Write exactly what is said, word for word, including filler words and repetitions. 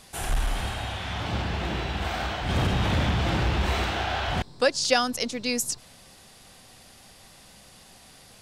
Butch Jones introduced